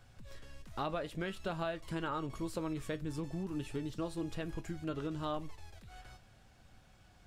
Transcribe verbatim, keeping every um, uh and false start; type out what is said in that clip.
Aber ich möchte halt, keine Ahnung, Klostermann gefällt mir so gut und ich will nicht noch so einen Tempotypen da drin haben.